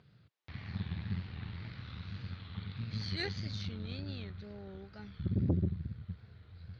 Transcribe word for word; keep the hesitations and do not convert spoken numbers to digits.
Все сочинение долго.